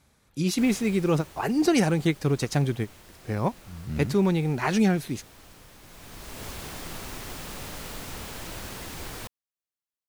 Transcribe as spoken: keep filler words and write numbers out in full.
이십일 세기 들어서 완전히 다른 캐릭터로 재창조돼요. 음. 배트우먼 얘기는 나중에 할 수 있어요.